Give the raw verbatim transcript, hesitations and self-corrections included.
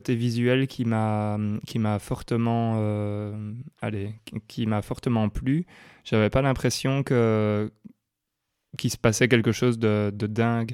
visuel qui m'a, qui m'a fortement, euh, allez, qui m'a fortement plu. J'avais pas l'impression que, qu'il se passait quelque chose de, de dingue